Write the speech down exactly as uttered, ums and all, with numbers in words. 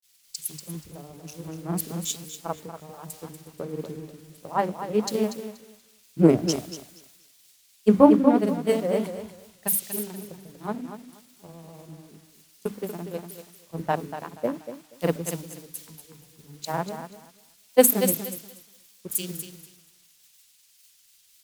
ce se întâmplă în jurul nostru și faptul că astăzi, după ritual, lege, nu e așa. Din punctul meu de vedere, ca să fim antreprenori, surpriza între contabilitate, trebuie să înveți financiară, trebuie să înveți puțin